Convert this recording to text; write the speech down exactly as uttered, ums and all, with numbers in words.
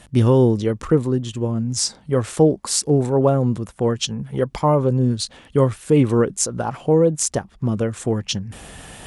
Behold your privileged ones, your folks overwhelmed with fortune, your parvenus, your favorites of that horrid stepmother Fortune.